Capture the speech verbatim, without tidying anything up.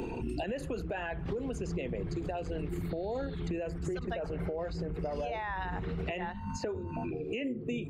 And this was back, when was this game made? two thousand four? two thousand three, Something. two thousand four, seems about right. Yeah. And yeah. so in the